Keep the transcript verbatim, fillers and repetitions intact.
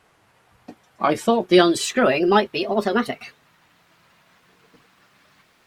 I thought the unscrewing might be automatic.